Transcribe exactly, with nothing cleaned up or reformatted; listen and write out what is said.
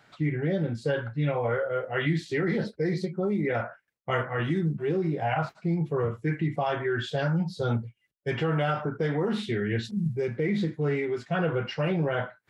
prosecutor in and said, you know, are, are you serious, basically? Uh, are, are you really asking for a fifty-five year sentence? And it turned out that they were serious, that basically it was kind of a train wreck